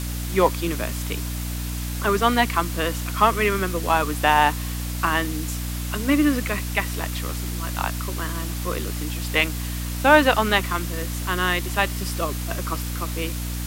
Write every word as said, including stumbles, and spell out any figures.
York University. I was on their campus, I can't really remember why I was there, and, and maybe there was a guest lecture or something like that. It caught my eye and I thought it looked interesting. So I was on their campus and I decided to stop at a Costa Coffee